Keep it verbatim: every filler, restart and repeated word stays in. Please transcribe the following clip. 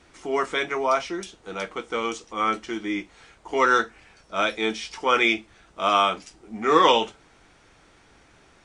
four fender washers, and I put those onto the quarter uh, inch twenty uh, knurled